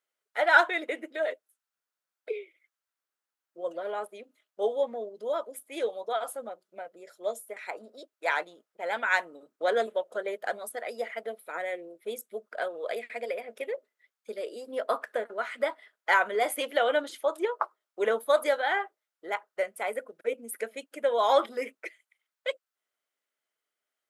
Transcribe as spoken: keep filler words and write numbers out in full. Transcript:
أنا أعمل إيه دلوقتي؟ والله العظيم هو موضوع بُصّي، هو موضوع أصلًا ما ما بيخلصش حقيقي، يعني كلام عنه ولا المقالات، أنا أصلًا أي حاجة ف على الفيسبوك أو أي حاجة ألاقيها كده، تلاقيني أكتر واحدة أعمل لها save لو أنا مش فاضية، ولو فاضية بقى لأ، ده أنتِ عايزة كوباية نسكافيه كده وأقعد لِك.